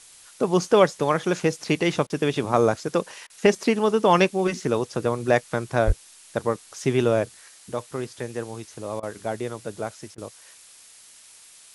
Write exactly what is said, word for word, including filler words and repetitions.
তো বুঝতে পারছি তোমার আসলে ফেজ থ্রিটাই সবচেয়ে বেশি ভালো লাগছে। তো ফেজ থ্রির মধ্যে তো অনেক মুভি ছিল বুঝছো, যেমন ব্ল্যাক প্যান্থার, তারপর সিভিল ওয়ার, ডক্টর স্ট্রেঞ্জের মুভি ছিল, আবার গার্ডিয়ান অফ দ্য গ্যালাক্সি ছিল।